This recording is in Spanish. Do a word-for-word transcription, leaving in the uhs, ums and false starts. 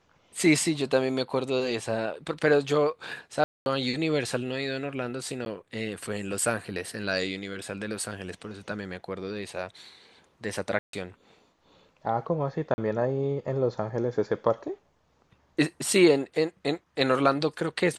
Sí, sí, yo también me acuerdo de esa, pe- pero yo, ¿sabes? No, a Universal no he ido en Orlando, sino eh, fue en Los Ángeles, en la de Universal de Los Ángeles, por eso también me acuerdo de esa, de esa atracción. Ah, ¿cómo así? ¿También hay en Los Ángeles ese parque? Eh, Sí, en, en, en, en Orlando creo que es